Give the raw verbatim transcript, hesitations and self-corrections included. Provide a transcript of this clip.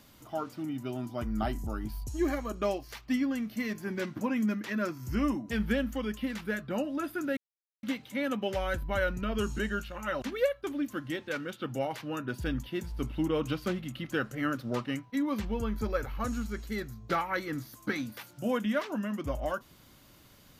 cartoony villains like Nightbrace. You have adults stealing kids and then putting them in a zoo. And then for the kids that don't listen, they get cannibalized by another bigger child. We actively forget that Mister Boss wanted to send kids to Pluto just so he could keep their parents working. He was willing to let hundreds of kids die in space. Boy, do y'all remember the arc